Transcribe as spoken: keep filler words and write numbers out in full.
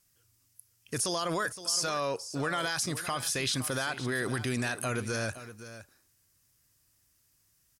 It's a lot of work. Lot of so, work. so we're not asking we're for compensation, compensation for that. We're, we're doing that out of the, out of the